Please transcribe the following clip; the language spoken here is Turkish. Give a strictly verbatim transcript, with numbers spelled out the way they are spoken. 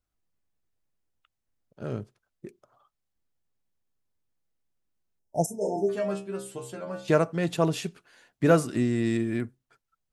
Evet. Aslında oradaki amaç biraz sosyal amaç yaratmaya çalışıp biraz